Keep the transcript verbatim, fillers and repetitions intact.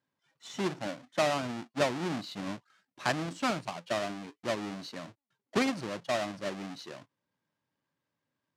系统照样要运行，排名算法照样要运行，规则照样在运行。